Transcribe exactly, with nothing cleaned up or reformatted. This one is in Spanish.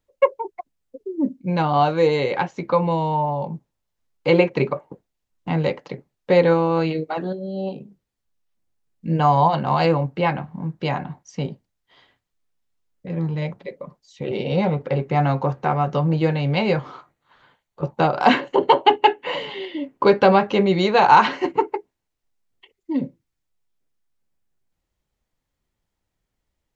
No, de así como eléctrico, eléctrico. Pero igual, no, no, es un piano, un piano, sí. Pero eléctrico, sí, el, el piano costaba dos millones y medio. Costaba, cuesta más que mi vida. Ah.